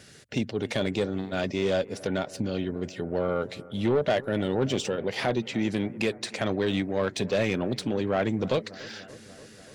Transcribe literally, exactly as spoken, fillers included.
people to kind of get an idea if they're not familiar with your work, your background and origin story. Like, how did you even get to kind of where you are today and ultimately writing the book?